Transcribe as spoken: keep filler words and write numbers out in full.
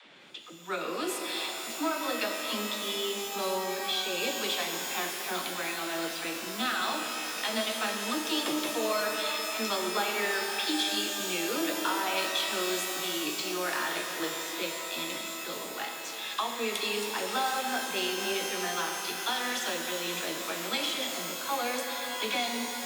rose. It's more of like a pinky mauve shade, which I'm currently wearing on my lips right now. And then if I'm looking for kind of a lighter peachy nude, I chose the Dior Addict lipstick in Silhouette. All three of these I love. They made it through my last declutter, so I really enjoyed the formulation and the colors. Again,